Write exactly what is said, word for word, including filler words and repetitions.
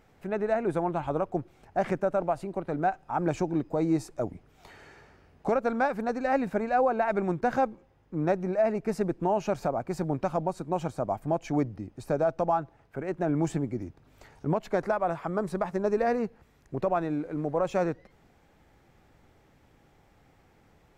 في النادي الاهلي، وزي ما قلت لحضراتكم اخر ثلاث اربع سنين كره الماء عامله شغل كويس قوي. كره الماء في النادي الاهلي الفريق الاول لاعب المنتخب النادي الاهلي كسب اتناشر سبعة، كسب منتخب مصر اتناشر سبعة في ماتش ودي استعداد طبعا فرقتنا للموسم الجديد. الماتش كانت لعب على حمام سباحه النادي الاهلي، وطبعا المباراه شهدت